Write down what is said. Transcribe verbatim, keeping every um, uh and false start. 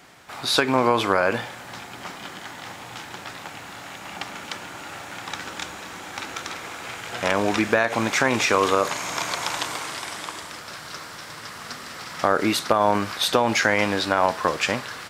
the signal goes red. And we'll be back when the train shows up. Our eastbound Stone train is now approaching.